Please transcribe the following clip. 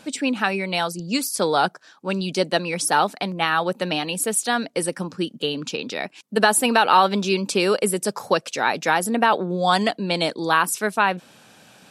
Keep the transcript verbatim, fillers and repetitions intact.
between how your nails used to look when you did them yourself and now with the Mani system is a complete game changer. The best thing about Olive and June too is it's a quick dry. Dries in about one minute, lasts for five